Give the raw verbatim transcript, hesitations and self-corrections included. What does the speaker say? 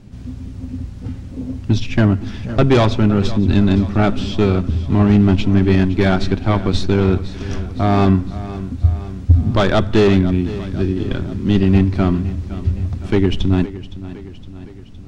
Mister Chairman, I'd be also interested in, and perhaps uh, Maureen mentioned maybe Ann Gass could help us there, that um, by updating the, the uh, median income figures tonight.